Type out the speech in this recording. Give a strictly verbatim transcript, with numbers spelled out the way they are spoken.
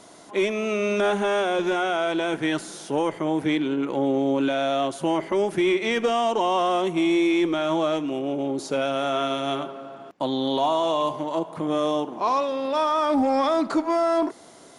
إن هذا لفي الصحف الأولى صحف إبراهيم وموسى. الله أكبر الله أكبر.